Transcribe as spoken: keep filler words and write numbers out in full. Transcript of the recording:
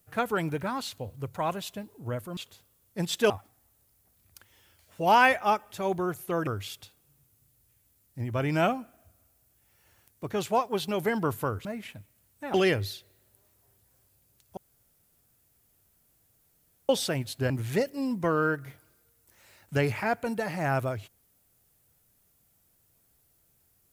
covering the gospel, the Protestant Reformed, and still. Why October thirty-first? Anybody know? Because what was November first? Nation. It is. All Saints Day. In Wittenberg, they happened to have a